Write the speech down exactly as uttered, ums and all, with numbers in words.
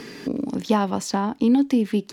διάβασα είναι ότι η Βίκη